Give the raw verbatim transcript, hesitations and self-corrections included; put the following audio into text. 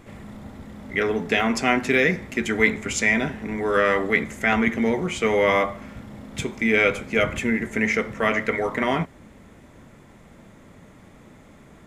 We got a little downtime today. Kids are waiting for Santa, and we're uh, waiting for family to come over. So uh, took the uh, took the opportunity to finish up a project I'm working on.